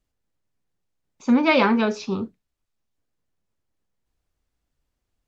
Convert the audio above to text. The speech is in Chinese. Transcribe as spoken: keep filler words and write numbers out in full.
什么叫羊角芹？